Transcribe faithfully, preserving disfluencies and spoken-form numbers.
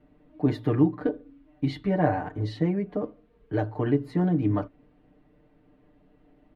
Questo look ispirerà in seguito la collezione di Matteo